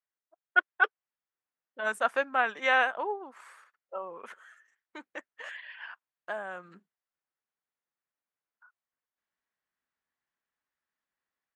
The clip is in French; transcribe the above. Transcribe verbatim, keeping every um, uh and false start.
Heu, ça fait mal. Il y a ouf! Oh. Hem